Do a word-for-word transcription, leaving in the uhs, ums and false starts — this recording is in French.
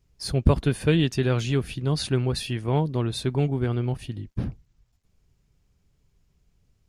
Son portefeuille est élargi aux finances le mois suivant, dans le second gouvernement Philippe.